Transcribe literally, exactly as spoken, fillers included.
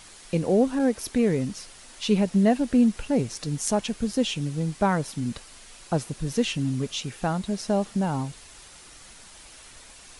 In all her experience she had never been placed in such a position of embarrassment as the position in which she found herself now.